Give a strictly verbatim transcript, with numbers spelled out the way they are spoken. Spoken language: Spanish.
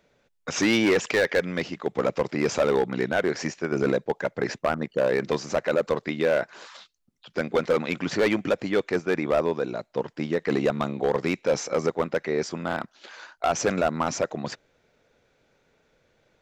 Sí, es que acá en México pues la tortilla es algo milenario, existe desde la época prehispánica, entonces acá la tortilla tú te encuentras, inclusive hay un platillo que es derivado de la tortilla que le llaman gorditas, haz de cuenta que es una, hacen la masa como si